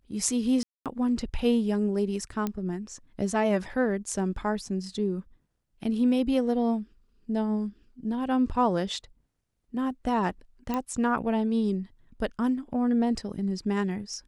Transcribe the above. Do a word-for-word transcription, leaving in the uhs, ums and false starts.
You see, he's not one to pay young ladies compliments, as I have heard some parsons do, and he may be a little, no, not unpolished. Not that, that's not what I mean, but unornamental in his manners.